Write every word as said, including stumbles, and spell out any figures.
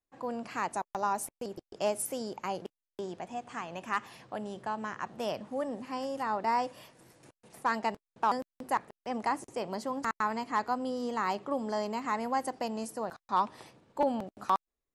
กุลค่ะจากปล ซี บี เอส ซี ไอ ดี ประเทศไทยนะคะวันนี้ก็มาอัปเดตหุ้นให้เราได้ฟังกันต่อเนื่องจาก เอ็ม เก้าสิบเจ็ด เมื่อช่วงเช้านะคะก็มีหลายกลุ่มเลยนะคะไม่ว่าจะเป็นในส่วนของกลุ่มของ